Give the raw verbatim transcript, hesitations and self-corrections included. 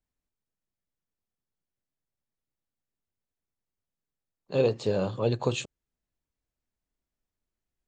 Evet ya, Ali Koç